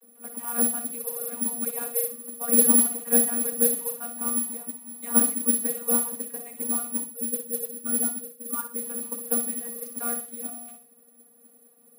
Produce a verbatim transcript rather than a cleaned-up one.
करने के बाद